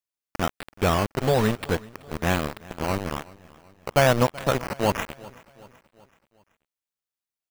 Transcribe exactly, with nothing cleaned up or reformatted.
Yards are more interesting than nouns, I like, but they are not so quantitative.